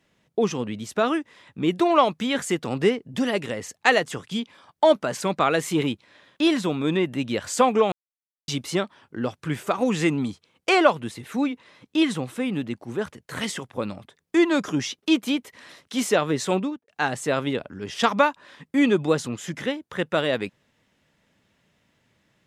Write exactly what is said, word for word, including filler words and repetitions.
aujourd'hui disparu, mais dont l'empire s'étendait de la Grèce à la Turquie en passant par la Syrie. Ils ont mené des guerres sanglantes aux Égyptiens, leurs plus farouches ennemis. Et lors de ces fouilles, ils ont fait une découverte très surprenante. Une cruche hittite qui servait sans doute à servir le charba, une boisson sucrée préparée avec